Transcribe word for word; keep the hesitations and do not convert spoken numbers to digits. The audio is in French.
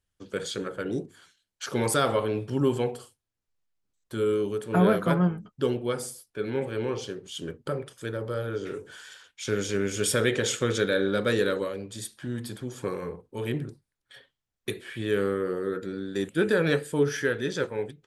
vers chez ma famille, je commençais à avoir une boule au ventre de retourner Ah ouais, quand là-bas, même. d'angoisse, tellement vraiment, je n'aimais pas me trouver là-bas. Je, je, je, je savais qu'à chaque fois que j'allais là-bas, il y allait avoir une dispute et tout, enfin, horrible. Et puis, euh, les deux dernières fois où je suis allé, j'avais envie de